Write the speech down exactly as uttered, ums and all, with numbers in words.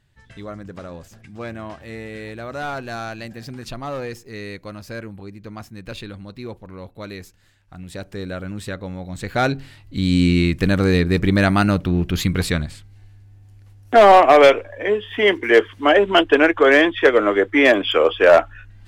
Igualmente para vos. Bueno, eh, la verdad, la, la intención del llamado es eh, conocer un poquitito más en detalle los motivos por los cuales anunciaste la renuncia como concejal y tener de, de primera mano tu, tus impresiones. No, a ver, es simple, es mantener coherencia con lo que pienso. O sea,